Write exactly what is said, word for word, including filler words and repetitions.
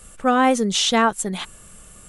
cries and shouts and